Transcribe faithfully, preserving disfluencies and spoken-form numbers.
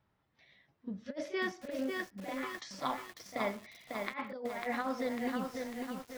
Vicious brings back Soft Cell at the warehouse in Leeds.